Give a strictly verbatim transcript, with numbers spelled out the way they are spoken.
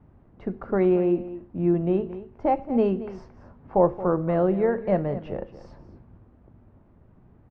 to create unique techniques for familiar images.